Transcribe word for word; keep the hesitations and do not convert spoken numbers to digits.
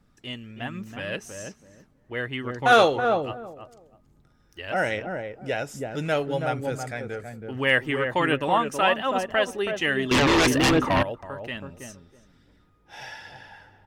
in Memphis, in Memphis where he recorded. Oh, oh. Uh, uh, yes. All right, all right. Yes. yes. The No Will no, Memphis, Memphis kind, of. kind of. Where he, where recorded, he recorded alongside, alongside Elvis Presley, Elvis Presley Jerry Lee Lewis, and Carl Perkins. Perkins.